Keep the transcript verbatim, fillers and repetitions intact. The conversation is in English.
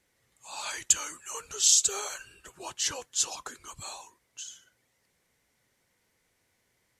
I don't understand what you're talking about.